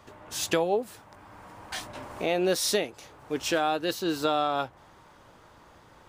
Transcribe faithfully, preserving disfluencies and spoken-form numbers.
stove and the sink, which uh, this is uh,